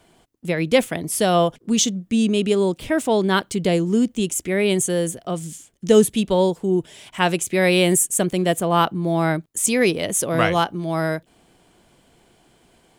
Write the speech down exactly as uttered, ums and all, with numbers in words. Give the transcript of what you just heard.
very different. So we should be maybe a little careful not to dilute the experiences of those people who have experienced something that's a lot more serious or right. a lot more